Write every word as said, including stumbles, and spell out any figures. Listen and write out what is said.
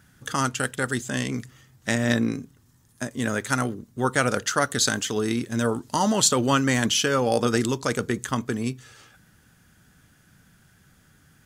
contract everything, and you know, they kind of work out of their truck essentially, and they're almost a one-man show, although they look like a big company.